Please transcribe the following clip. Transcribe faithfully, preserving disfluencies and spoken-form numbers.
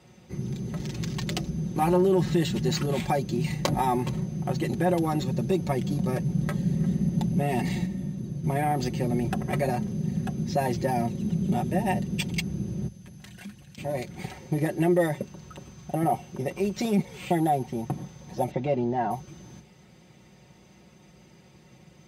A lot of little fish with this little pikey. Um, I was getting better ones with the big pikey, but man, my arms are killing me. I gotta size down. Not bad. All right, we got number, I don't know, either eighteen or nineteen, because I'm forgetting now.